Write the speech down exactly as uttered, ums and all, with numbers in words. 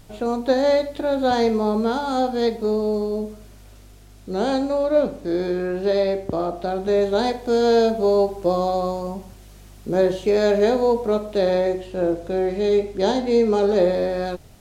Son être aimant avec vous. Ne nous refusez pas, tardez un peu vos pas. Monsieur, je vous protège, que j'ai bien du malheur.